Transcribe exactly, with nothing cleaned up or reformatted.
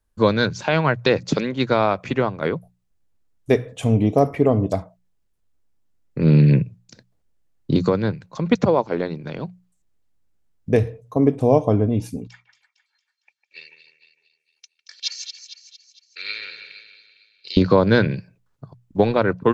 그거는 사용할 때 전기가 필요한가요? 네, 전기가 필요합니다. 음, 이거는 컴퓨터와 관련이 있나요? 네, 컴퓨터와 관련이 있습니다. 이거는 뭔가를 볼